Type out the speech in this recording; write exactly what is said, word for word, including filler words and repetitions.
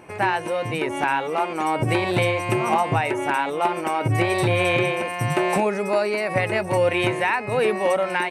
তা যদি সালন দিলে অবাই সালন দিলে খুশবয়ে ফেটে বরি জাগই বড় নাই